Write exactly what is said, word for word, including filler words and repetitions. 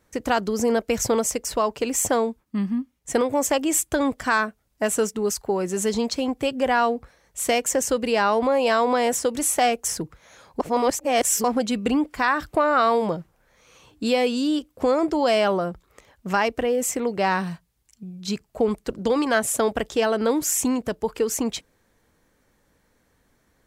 se traduzem na persona sexual que eles são. Uhum. Você não consegue estancar essas duas coisas. A gente é integral. Sexo é sobre alma e alma é sobre sexo. O famoso é a forma de brincar com a alma. E aí, quando ela vai para esse lugar de dominação para que ela não sinta, porque eu senti